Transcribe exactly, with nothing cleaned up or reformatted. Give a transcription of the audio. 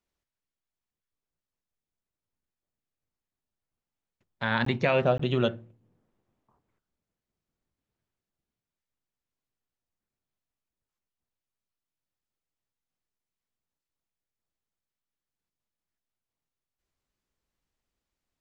À anh đi chơi thôi, đi du lịch.